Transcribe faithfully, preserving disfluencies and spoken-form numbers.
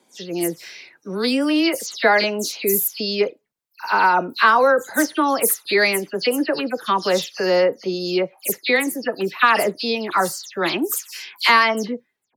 is really starting to see um, our personal experience, the things that we've accomplished, the, the experiences that we've had as being our strengths, and